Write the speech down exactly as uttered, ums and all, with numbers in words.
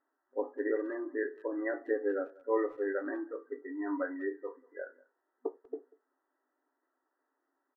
Posteriormente, Oñate redactó los reglamentos que tenían validez oficial.